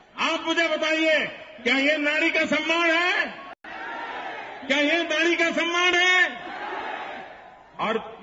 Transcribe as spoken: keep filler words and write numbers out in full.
आप मुझे बताइए, क्या ये नारी का सम्मान है? क्या ये नारी का सम्मान है? और